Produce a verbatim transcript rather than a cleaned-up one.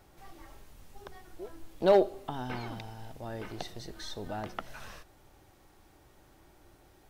No! Uh, why are these physics so bad?